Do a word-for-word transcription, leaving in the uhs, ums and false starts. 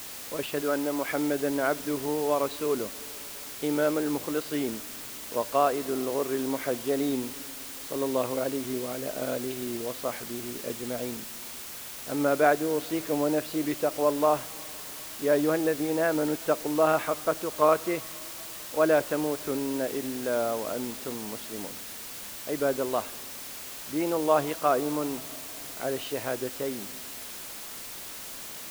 وأشهد أن محمدًا عبده ورسوله إمام المخلصين وقائد الغر المحجلين صلى الله عليه وعلى آله وصحبه أجمعين. أما بعد، أوصيكم ونفسي بتقوى الله. يا أيها الذين آمنوا اتقوا الله حق تقاته ولا تموتن إلا وأنتم مسلمون. عباد الله، دين الله قائم على الشهادتين،